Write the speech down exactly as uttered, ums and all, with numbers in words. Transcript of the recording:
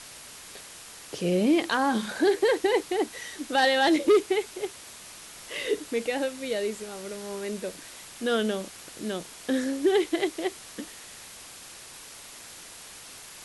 ¿Qué? Ah, vale, vale. Me he quedado pilladísima por un momento. No, no, no.